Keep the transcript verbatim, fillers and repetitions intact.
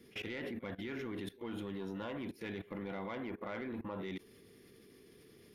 поощрять и поддерживать использование знаний в целях формирования правильных моделей